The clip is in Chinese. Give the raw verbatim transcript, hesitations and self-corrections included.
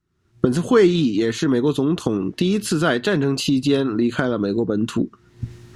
本次会议也是美国总统第一次在战争期间离开了美国本土。